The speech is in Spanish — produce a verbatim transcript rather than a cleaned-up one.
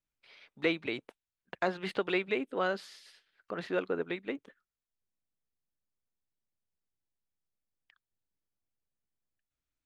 Blade Blade. ¿Has visto Blade Blade o has conocido algo de Blade Blade?